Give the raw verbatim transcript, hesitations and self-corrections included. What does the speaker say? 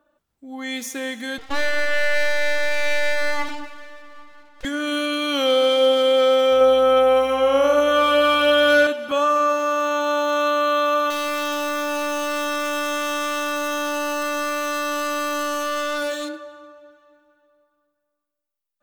We say goodbye.